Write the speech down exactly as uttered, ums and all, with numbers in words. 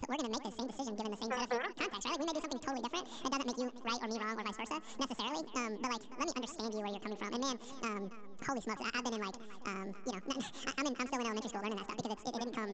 we're going to make the same decision given the same set of context, right? Like, we may do something totally different. That doesn't make you right or me wrong or vice versa, necessarily. Um, but, like, let me understand you where you're coming from. And, man, um, holy smokes, I, I've been in, like, um, you know, I'm, in, I'm still in elementary school learning that stuff because it's, it, it didn't come